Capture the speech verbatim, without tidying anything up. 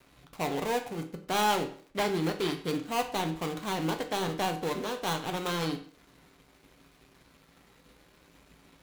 ของโรคโควิด สิบเก้า ได้มีมติเห็นชอบการผ่อนคลายมาตรการการสวมหน้ากากอนามัย